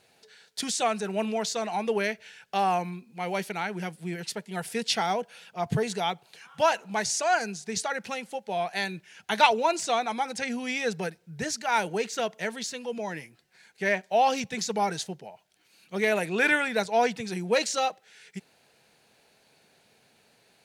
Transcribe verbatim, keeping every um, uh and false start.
Two sons and one more son on the way. Um, my wife and I, we have we are expecting our fifth child. Uh, praise God. But my sons, they started playing football, and I got one son. I'm not gonna tell you who he is, but this guy wakes up every single morning. Okay, all he thinks about is football. Okay, like literally, that's all he thinks. He wakes up. He